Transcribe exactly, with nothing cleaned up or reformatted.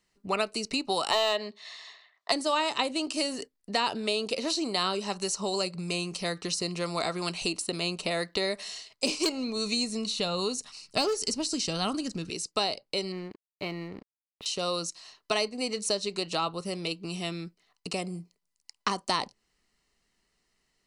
one up these people. And and so I, I think his that main, especially now you have this whole like main character syndrome where everyone hates the main character in movies and shows, or at least especially shows. I don't think it's movies, but in in shows. But I think they did such a good job with him, making him again at that